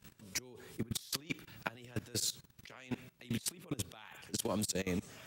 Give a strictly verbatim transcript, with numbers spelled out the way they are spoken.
Joe, he would sleep and he had this giant, he would sleep on his back, is what I'm saying.